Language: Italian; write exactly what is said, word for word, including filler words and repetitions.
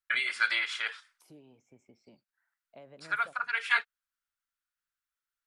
Viso, dici? Sì, sì, sì, sì. È, ve- non Sono so. state recenti